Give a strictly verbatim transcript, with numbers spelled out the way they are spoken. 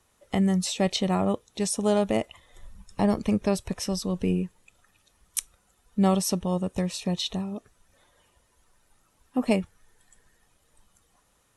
and then stretch it out just a little bit, I don't think those pixels will be noticeable that they're stretched out. Okay.